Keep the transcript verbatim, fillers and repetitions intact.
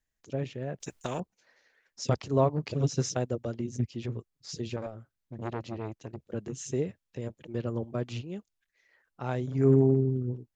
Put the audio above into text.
trajeto e tal. Só que logo que você sai da baliza, que já- você já vira à direita ali para descer, tem a primeira lombadinha. Aí o,